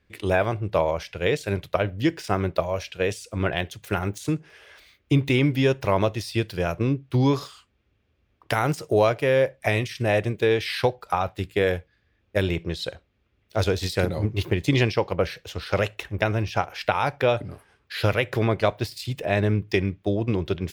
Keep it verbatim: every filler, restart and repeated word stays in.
leibenden Dauerstress, einen total wirksamen Dauerstress einmal einzupflanzen, indem wir traumatisiert werden durch ganz arge, einschneidende, schockartige Erlebnisse. Also es ist ja genau. nicht medizinisch ein Schock, aber so Schreck, ein ganz ein starker genau. Schreck, wo man glaubt, es zieht einem den Boden unter den